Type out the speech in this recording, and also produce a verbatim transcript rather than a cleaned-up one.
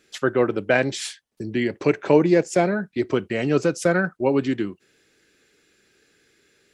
for go to the bench? And do you put Cody at center? Do you put Daniels at center? What would you do?